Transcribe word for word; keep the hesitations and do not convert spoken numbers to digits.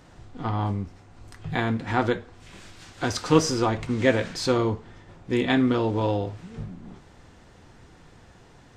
um, and have it as close as I can get it, so the end mill will